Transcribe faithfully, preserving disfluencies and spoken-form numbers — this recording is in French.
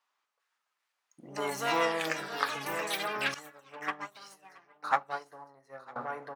Des airs, travail dans les airs, travail dans les airs, travail dans